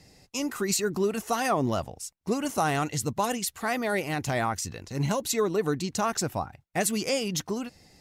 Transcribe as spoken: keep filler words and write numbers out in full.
Increase your glutathione levels. Glutathione is the body's primary antioxidant and helps your liver detoxify. As we age, glutathione